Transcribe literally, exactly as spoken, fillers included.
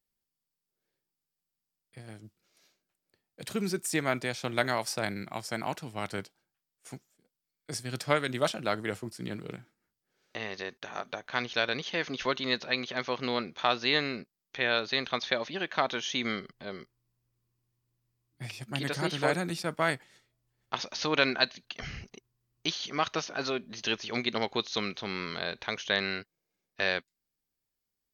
Ähm, drüben sitzt jemand, der schon lange auf sein, auf sein Auto wartet. Fu Es wäre toll, wenn die Waschanlage wieder funktionieren würde. Äh, d- da, da kann ich leider nicht helfen. Ich wollte Ihnen jetzt eigentlich einfach nur ein paar Seelen per Seelentransfer auf Ihre Karte schieben. Ähm, Ich habe meine geht das Karte nicht? Woll- leider nicht dabei. Ach so, dann. äh, Ich mach das, also, sie dreht sich um, geht nochmal kurz zum, zum äh, Tankstellen. Äh,